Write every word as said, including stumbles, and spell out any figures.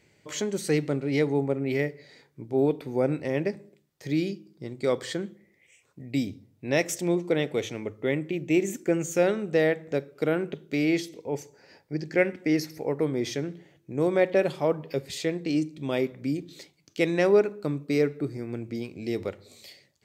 Option जो सही बन रही है वो बन रही है बोथ वन एंड थ्री, यानी कि ऑप्शन डी। नेक्स्ट मूव करें question number twenty. There is concern that the current pace of with current pace of automation no matter how efficient it might be it can never compare to human being labour.